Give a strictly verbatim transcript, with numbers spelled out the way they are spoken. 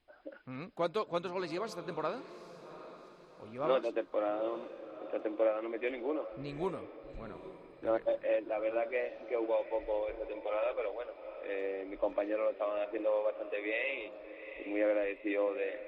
¿Cuánto, ¿Cuántos goles llevas esta temporada? ¿O no, esta temporada, esta temporada no metió ninguno. ¿Ninguno? Bueno. No, eh, la verdad que, que he jugado poco esta temporada, pero bueno, eh, mis compañeros lo estaban haciendo bastante bien y, y muy agradecido de,